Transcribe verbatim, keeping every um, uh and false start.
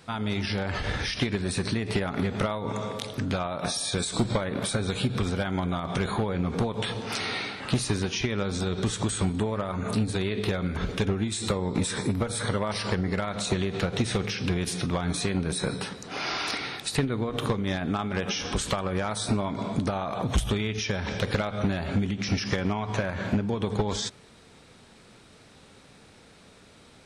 Nami že štiri desetletja je prav, da se skupaj vsaj za hip ozremo na prehojeno pot, ki se je začela z poskusom vdora in zajetjem teroristov iz brst hrvaške migracije leta tisoč devetsto dvainsedemdeset. S tem dogodkom je namreč postalo jasno, da obstoječe takratne miličniške enote ne bodo kos